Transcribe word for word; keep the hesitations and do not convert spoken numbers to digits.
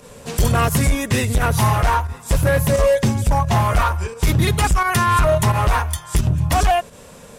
Una see the yashara, say say for ora, it did the ora, ora.